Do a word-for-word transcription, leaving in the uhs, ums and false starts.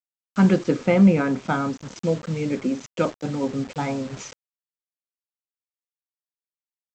Hundreds of family-owned farms and small communities dot the northern plains.